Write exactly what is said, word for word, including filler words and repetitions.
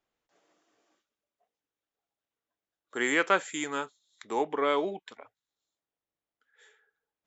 привет афина доброе утро